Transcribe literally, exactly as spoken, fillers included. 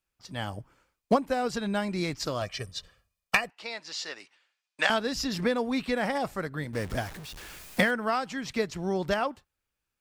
now. one thousand ninety-eight selections at Kansas City. Now, this has been a week and a half for the Green Bay Packers. Aaron Rodgers gets ruled out.